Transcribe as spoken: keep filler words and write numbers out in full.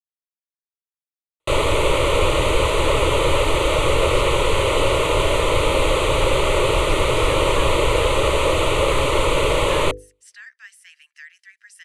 Start by saving thirty-three percent.